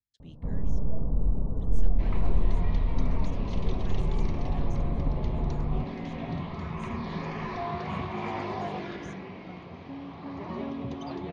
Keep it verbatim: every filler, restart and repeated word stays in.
speakers. It's so funny because I was teaching a class last week and I was talking about